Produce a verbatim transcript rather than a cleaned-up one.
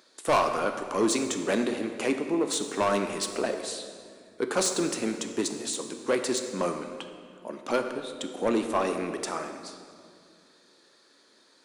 Father, proposing to render him capable of supplying his place, accustomed him to business of the greatest moment, on purpose to qualify him betimes.